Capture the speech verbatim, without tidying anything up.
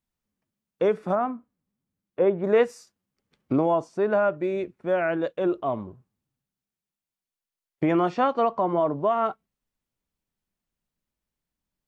افهم، اجلس، نوصلها بفعل الأمر. في نشاط رقم أربعة